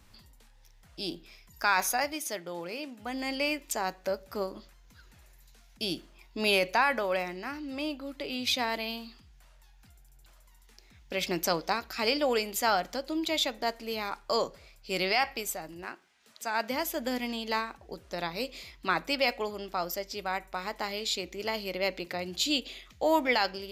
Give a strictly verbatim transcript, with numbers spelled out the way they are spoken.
ई कासावीस डोळे बनले चातक। ई मिळता डोळ्यांना मेघूट इशारे। प्रश्न चौथा, खालील ओळींचा अर्थ तुमच्या शब्दात लिहा। अ हिरव्या पिसांना चाध्यास धरणीला। उत्तर आहे माती व्याकुळ होऊन पावसाची वाट पाहत आहे, शेतीला हिरव्या पिकांची ओढ लागली